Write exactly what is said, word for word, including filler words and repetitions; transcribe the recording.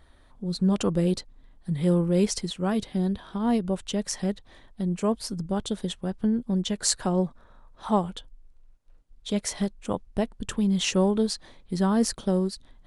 was not obeyed, and Hill raised his right hand high above Jack's head and dropped the butt of his weapon on Jack's skull, hard. Jack's head dropped back between his shoulders, his eyes closed,